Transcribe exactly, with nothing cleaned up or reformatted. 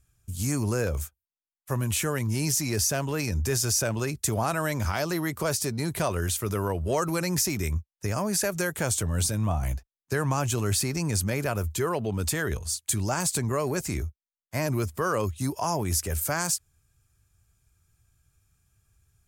you live. From ensuring easy assembly and disassembly to honoring highly requested new colors for their award-winning seating, they always have their customers in mind. Their modular seating is made out of durable materials to last and grow with you. And with Burrow, you always get fast